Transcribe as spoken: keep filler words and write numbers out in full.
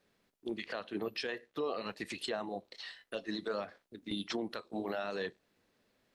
indicato in oggetto. Ratifichiamo la delibera di giunta comunale